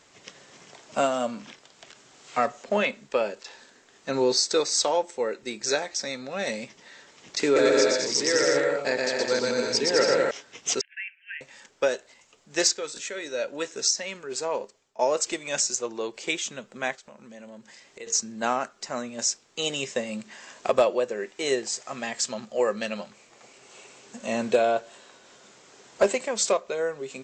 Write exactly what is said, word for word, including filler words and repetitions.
um, our point, but, and we'll still solve for it the exact same way. two x equals zero, x will then equal zero. It's the same way, but this goes to show you that with the same result, all it's giving us is the location of the maximum and minimum. It's not telling us anything about whether it is a maximum or a minimum. And uh, I think I'll stop there and we can